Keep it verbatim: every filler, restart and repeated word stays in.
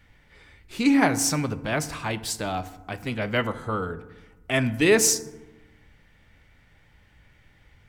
He has some of the best hype stuff I think I've ever heard. And this